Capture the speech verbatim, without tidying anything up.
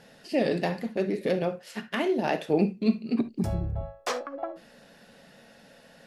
Schön, danke für die schöne Einleitung.